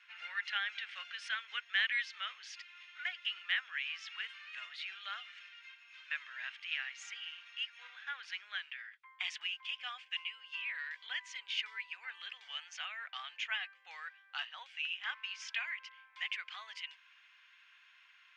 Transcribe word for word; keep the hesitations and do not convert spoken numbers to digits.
More time to focus on what matters most, making memories with those you love. Member F D I C, Equal Housing Lender. As we kick off the new year, let's ensure your little ones are on track for a healthy, happy start. Metropolitan